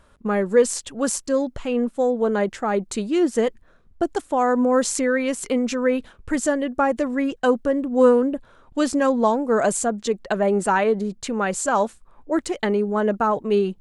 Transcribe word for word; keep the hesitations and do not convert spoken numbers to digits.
My wrist was still painful when I tried to use it, but the far more serious injury presented by the reopened wound was no longer a subject of anxiety to myself or to anyone about me.